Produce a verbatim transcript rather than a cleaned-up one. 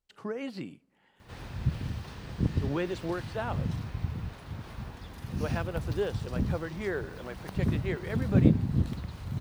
It's crazy the way this works out. Do I have enough of this? Am I covered here? Am I protected here? Everybody